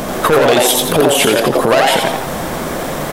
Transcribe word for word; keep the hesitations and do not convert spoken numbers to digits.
correlates to post-surgical correction.